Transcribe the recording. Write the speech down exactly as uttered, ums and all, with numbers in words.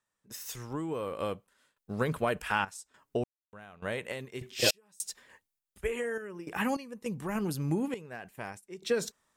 threw a, a rink-wide pass over Brown, right? And it yep. just barely, I don't even think Brown was moving that fast. It just